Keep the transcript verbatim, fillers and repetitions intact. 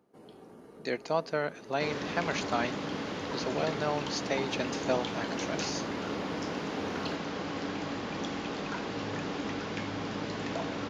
Their daughter Elaine Hammerstein was a well-known stage and film actress.